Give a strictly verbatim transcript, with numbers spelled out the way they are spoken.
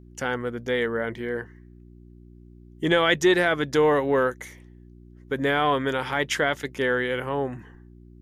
time of the day around here. You know, I did have a door at work, but now I'm in a high traffic area at home.